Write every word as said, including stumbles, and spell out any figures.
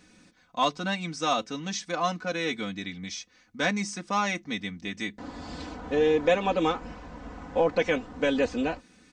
Altına imza atılmış ve Ankara'ya gönderilmiş. Ben istifa etmedim dedi. Ee, benim adıma Ortakent beldesinde